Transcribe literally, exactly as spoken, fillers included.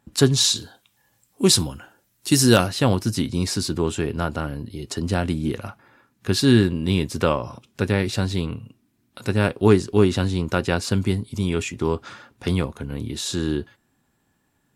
真实。为什么呢？其实啊，像我自己已经四十多岁，那当然也成家立业了。可是你也知道，大家相信，大家我也我也相信，大家身边一定有许多朋友，可能也是